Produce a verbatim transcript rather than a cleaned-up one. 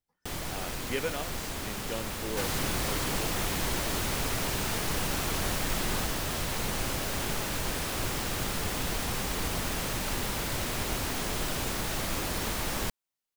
uh, given us and done for us.